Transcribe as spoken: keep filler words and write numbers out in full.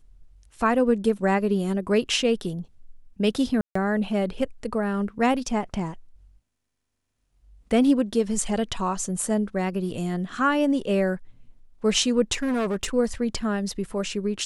Fido would give Raggedy Ann a great shaking, making her darn head hit the ground ratty-tat-tat. Then he would give his head a toss and send Raggedy Ann high in the air, where she would turn over two or three times before she reached